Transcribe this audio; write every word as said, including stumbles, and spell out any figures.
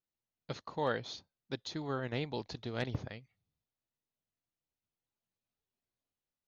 Of course, the two were unable to do anything.